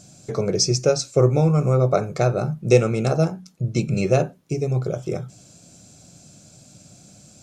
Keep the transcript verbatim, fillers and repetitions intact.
de congresistas formó una nueva bancada denominada Dignidad y Democracia.